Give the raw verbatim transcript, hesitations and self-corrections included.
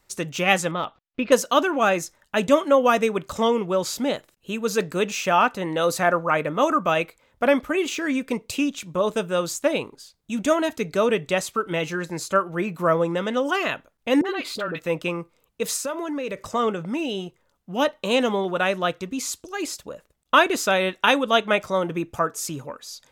to jazz him up. Because otherwise, I don't know why they would clone Will Smith. He was a good shot and knows how to ride a motorbike, but I'm pretty sure you can teach both of those things. You don't have to go to desperate measures and start regrowing them in a lab. And then I started thinking, if someone made a clone of me, what animal would I like to be spliced with? I decided I would like my clone to be part seahorse,